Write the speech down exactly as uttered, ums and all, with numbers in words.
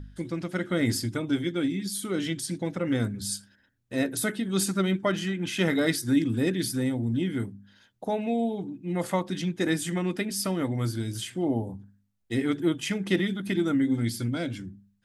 com tanta frequência. Então, devido a isso, a gente se encontra menos. É, só que você também pode enxergar isso daí, ler isso daí em algum nível, como uma falta de interesse de manutenção em algumas vezes. Tipo, eu, eu tinha um querido, querido amigo no ensino médio.